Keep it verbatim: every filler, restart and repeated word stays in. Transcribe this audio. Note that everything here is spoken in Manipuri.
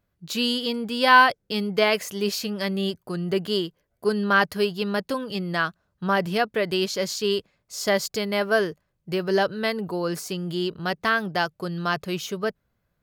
ꯖꯤ ꯏꯟꯗꯤꯌꯥ ꯏꯟꯗꯦꯛꯁ ꯂꯤꯁꯤꯡ ꯑꯅꯤ ꯀꯨꯟꯗꯒꯤ ꯀꯨꯟꯃꯥꯊꯣꯢꯒꯤ ꯃꯇꯨꯡ ꯏꯟꯅ ꯃꯙ꯭ꯌ ꯄ꯭ꯔꯗꯦꯁ ꯑꯁꯤ ꯁꯁꯇꯦꯅꯦꯕꯜ ꯗꯤꯕꯦꯂꯞꯃꯦꯟꯠ ꯒꯣꯜꯁꯤꯡꯒꯤ ꯃꯇꯥꯡꯗ ꯀꯨꯟꯃꯥꯊꯣꯢ ꯁꯨꯕ